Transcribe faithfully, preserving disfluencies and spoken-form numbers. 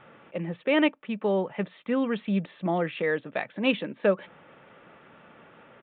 and Hispanic people have still received smaller shares of vaccinations. So